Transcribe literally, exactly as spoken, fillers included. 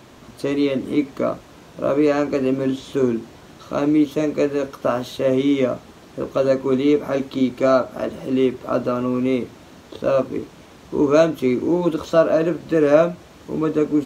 ثانيا إكا، رابعا كنعمل السول، خامسا كنقطع الشهية تبقى تاكليه بحال الكيكة بحال الحليب بحال دانوني صافي وفهمتي وتخسر ألف درهم وما تاكلش